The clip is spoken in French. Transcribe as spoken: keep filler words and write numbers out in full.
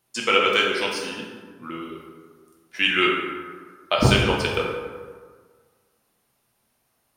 participe à la bataille de Chantilly, le... puis le... à celle d'Antietam.